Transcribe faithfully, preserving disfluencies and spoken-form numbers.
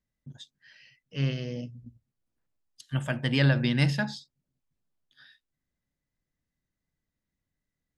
Eh, nos faltarían las vienesas.